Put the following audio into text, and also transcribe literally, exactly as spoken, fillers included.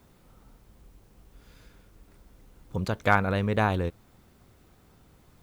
ผมจัดการอะไรไม่ได้เลย